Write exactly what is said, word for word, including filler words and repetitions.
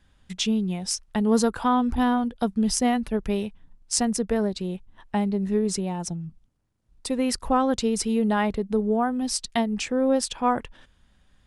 genius, and was a compound of misanthropy, sensibility, and enthusiasm. To these qualities he united the warmest and truest heart